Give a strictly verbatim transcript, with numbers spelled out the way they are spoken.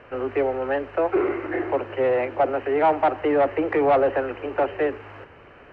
En el último momento, porque cuando se llega a un partido a cinco iguales en el quinto set,